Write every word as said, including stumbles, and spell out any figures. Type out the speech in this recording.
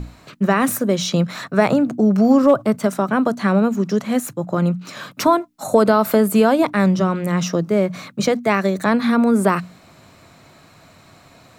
وصل بشیم و این عبور رو اتفاقا با تمام وجود حس بکنیم. چون خداحافظی‌های انجام نشده میشه دقیقاً همون زخم